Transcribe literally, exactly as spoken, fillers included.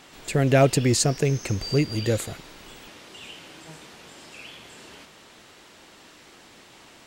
turned out to be something completely different.